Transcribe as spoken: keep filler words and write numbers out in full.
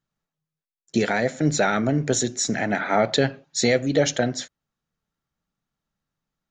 Die reifen Samen besitzen eine harte, sehr widerstandsfähige